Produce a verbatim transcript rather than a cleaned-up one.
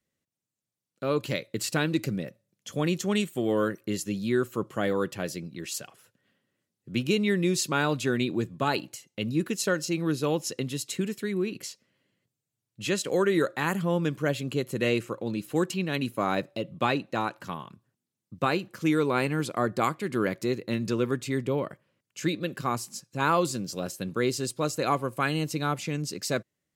Okay, it's time to commit. twenty twenty-four is the year for prioritizing yourself. Begin your new smile journey with Byte, and you could start seeing results in just two to three weeks. Just order your at-home impression kit today for only fourteen ninety-five at byte dot com. Byte clear liners are doctor-directed and delivered to your door. Treatment costs thousands less than braces, plus they offer financing options, except